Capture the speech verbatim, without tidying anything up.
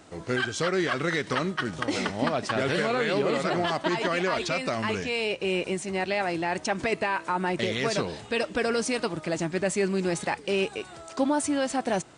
Pero yo sobreviví al reggaetón, pues, no, bachata y al perreo, pero ahora como a pica baile bachata, hombre. Hay que eh, enseñarle a bailar champeta a Maite. Eso. Bueno, pero, pero lo cierto, porque la champeta sí es muy nuestra. Eh, ¿Cómo ha sido esa tras